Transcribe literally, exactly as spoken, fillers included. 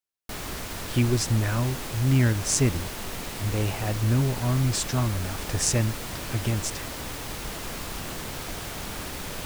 He was now near the city, and they had no army strong enough to send against him.